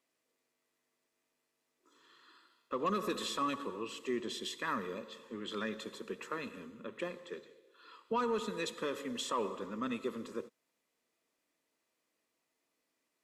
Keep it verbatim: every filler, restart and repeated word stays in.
But one of the disciples, Judas Iscariot, who was later to betray him, objected. Why wasn't this perfume sold and the money given to the